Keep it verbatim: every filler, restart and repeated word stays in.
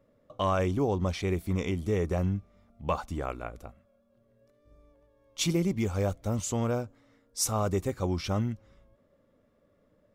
aile olma şerefini elde eden bahtiyarlardan. Çileli bir hayattan sonra saadete kavuşan